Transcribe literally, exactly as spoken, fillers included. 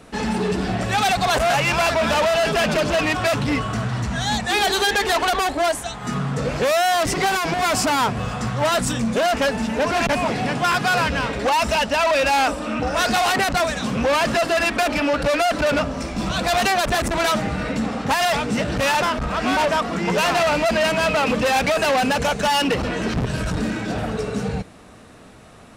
Iba kongawele za chose ni beki. Nega chose ni beki yakula mkuasa. Eh, sikana muasa. Wati. Eh, wagalana. Waka tawera. Waka wana tawera. Muasa chose ni beki mutonotono. Akabadeka taxi mula. Kale, teyara. Muganda wangone yangamba muteyagenda wanaka kande.